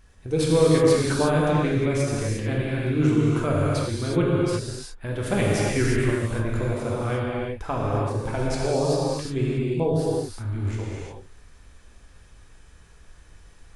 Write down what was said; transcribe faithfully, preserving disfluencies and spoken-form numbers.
In this work it is required to investigate any unusual occurrence we may witness, and offense appearing from the pinnacle of the high tower of the palace was, to me, most unusual.